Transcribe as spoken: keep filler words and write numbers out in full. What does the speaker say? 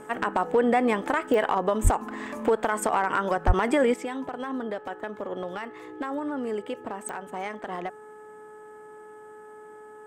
apapun. Dan yang terakhir, Obam Sok, putra seorang anggota majelis yang pernah mendapatkan perundungan namun memiliki perasaan sayang terhadap